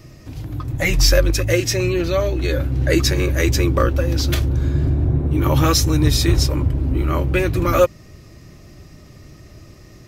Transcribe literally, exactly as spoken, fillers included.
eight, seventeen, eighteen years old, yeah, eighteen, eighteen birthday or something. You know, hustling and shit. So, you know, been through my up.